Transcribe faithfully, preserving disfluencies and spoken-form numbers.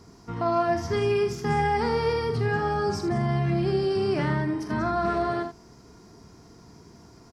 Parsley, sage, rosemary, and thyme.